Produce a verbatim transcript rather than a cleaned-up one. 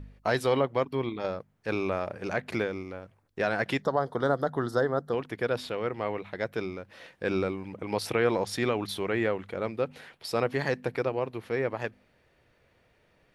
عايز اقول لك برضو ال ال الاكل ال يعني اكيد طبعا كلنا بناكل زي ما انت قلت كده الشاورما والحاجات ال ال المصريه الاصيله والسوريه والكلام ده. بس انا في حته كده برضو فيا بحب